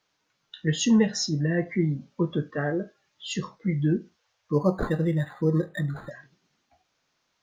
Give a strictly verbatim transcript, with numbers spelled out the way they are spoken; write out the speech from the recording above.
Le submersible a accueilli au total sur plus de pour observer la faune habitable.